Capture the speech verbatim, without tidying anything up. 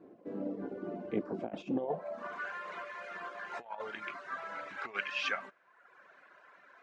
a professional, quality, good show.